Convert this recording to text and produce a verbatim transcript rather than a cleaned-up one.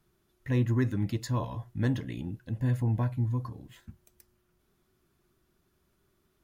Played rhythm guitar, mandolin, and performed backing vocals.